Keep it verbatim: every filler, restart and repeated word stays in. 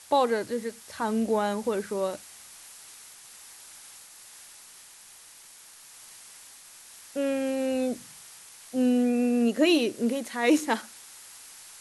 抱着就是参观或者说，嗯嗯，你可以你可以猜一下。